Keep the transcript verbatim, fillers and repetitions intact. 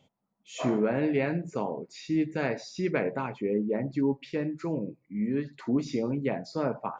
许文廉早期在西北大学研究偏重于图形演算法